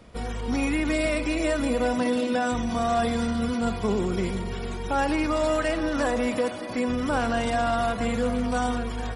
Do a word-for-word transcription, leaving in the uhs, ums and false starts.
മിഴിവേകിയ നിറമെല്ലാം മായുന്ന പോലെ അലിവോടെന്നരികത്തിൻ നണയാതിരുന്നാൽ